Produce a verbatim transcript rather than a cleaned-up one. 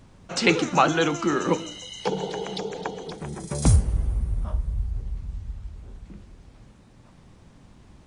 Take it, my little girl.